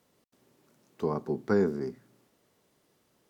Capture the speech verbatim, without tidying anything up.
Το αποπέδει!